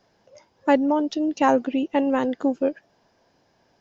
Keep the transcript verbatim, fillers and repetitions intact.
Edmonton, Calgary and Vancouver.